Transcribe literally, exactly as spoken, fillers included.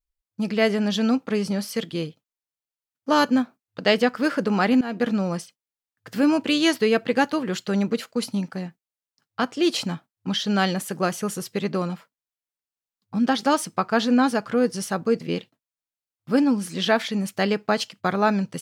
Не глядя на жену, произнес Сергей. «Ладно». Подойдя к выходу, Марина обернулась. «К твоему приезду я приготовлю что-нибудь вкусненькое». «Отлично», – машинально согласился Спиридонов. Он дождался, пока жена закроет за собой дверь. Вынул из лежавшей на столе пачки парламента